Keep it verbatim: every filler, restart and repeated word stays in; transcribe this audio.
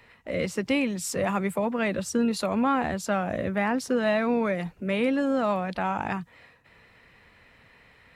Så dels har vi forberedt os siden i sommer. Altså værelset er jo malet, og der er